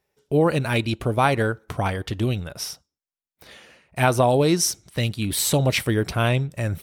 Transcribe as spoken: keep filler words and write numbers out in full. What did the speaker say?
or an I D provider prior to doing this. As always, thank you so much for your time, and